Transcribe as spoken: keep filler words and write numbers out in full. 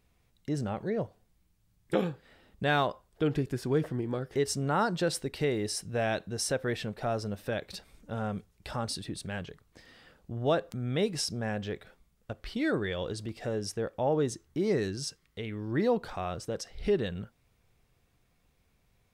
is not real. Now, don't take this away from me, Mark. It's not just the case that the separation of cause and effect um, constitutes magic. What makes magic appear real is because there always is a real cause that's hidden